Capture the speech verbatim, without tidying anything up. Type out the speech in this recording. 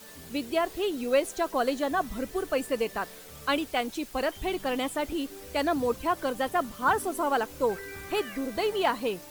विद्यार्थी युएसच्या कॉलेजांना भरपूर पैसे देतात आणि त्यांची परतफेड करण्यासाठी त्यांना मोठ्या कर्जाचा भार सोसावा लागतो. हे दुर्दैवी आहे.